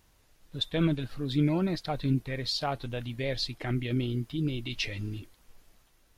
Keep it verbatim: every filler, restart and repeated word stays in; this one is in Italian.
Lo stemma del Frosinone è stato interessato da diversi cambiamenti nei decenni.